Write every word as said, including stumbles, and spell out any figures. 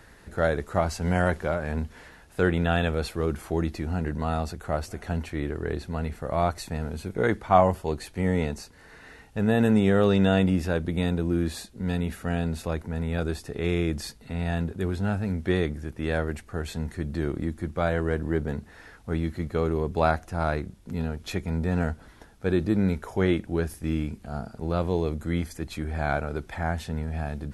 Right across America, and thirty-nine of us rode forty-two hundred miles across the country to raise money for Oxfam. It was a very powerful experience. And then in the early nineties, I began to lose many friends, like many others, to AIDS, and there was nothing big that the average person could do. You could buy a red ribbon, or you could go to a black tie, you know, chicken dinner, but it didn't equate with the uh, level of grief that you had or the passion you had to